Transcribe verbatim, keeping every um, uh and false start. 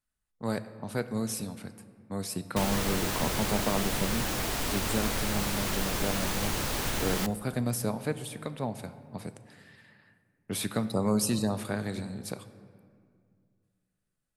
Ouais, en fait, moi aussi, en fait. Moi aussi, quand, je- quand, quand on parle de famille, j'ai directement l'image de mon père, ma mère, euh, mon frère et ma sœur. En fait, je suis comme toi, en fait. En fait, je suis comme toi. Moi aussi, j'ai un frère et j'ai une sœur.